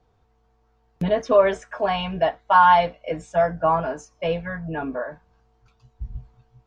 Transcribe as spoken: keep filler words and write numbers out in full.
Minotaurs claim that five is Sargona's favored number.